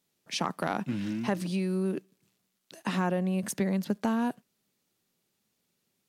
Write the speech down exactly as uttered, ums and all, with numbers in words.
chakra. Mm-hmm. Have you had any experience with that?